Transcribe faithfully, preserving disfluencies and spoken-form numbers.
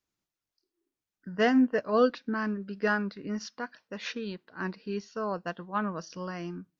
Then the old man began to inspect the sheep, and he saw that one was lame.